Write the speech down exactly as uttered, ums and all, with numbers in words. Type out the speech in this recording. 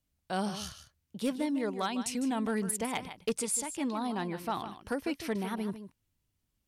Ugh. Give them your Line two number instead. It's a second line on your phone, perfect for nabbing